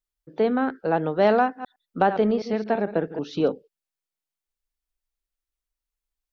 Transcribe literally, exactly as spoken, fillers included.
tema, la novel·la va tenir certa repercussió.